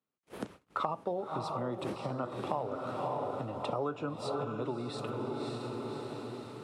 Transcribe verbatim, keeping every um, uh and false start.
Koppel is married to Kenneth Pollack, an intelligence and Middle Eastern.